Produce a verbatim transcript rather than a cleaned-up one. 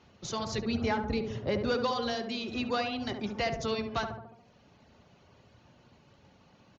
Sono seguiti altri eh, due gol di Higuaín, il terzo impatto.